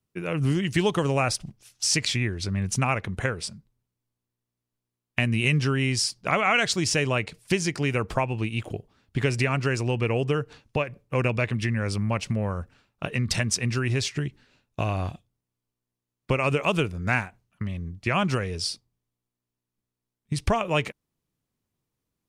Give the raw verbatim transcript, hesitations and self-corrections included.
if you look over the last six years, I mean, it's not a comparison. And the injuries, I, I would actually say, like, physically they're probably equal because DeAndre is a little bit older, but Odell Beckham Junior has a much more uh, intense injury history. Uh, but other other than that, I mean, DeAndre is, he's probably like,